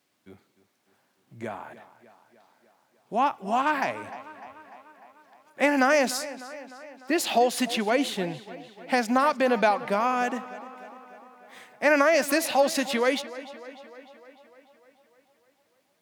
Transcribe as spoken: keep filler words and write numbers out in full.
God. Why? Why? Ananias, this whole situation has not been about God. Ananias, this whole situation